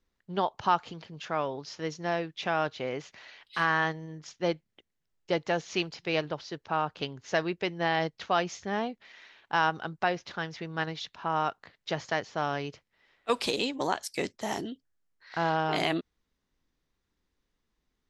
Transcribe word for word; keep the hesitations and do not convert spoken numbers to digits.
not parking controlled, so there's no charges, and there there does seem to be a lot of parking. So we've been there twice now, um, and both times we managed to park just outside. Okay, well that's good then. Um, um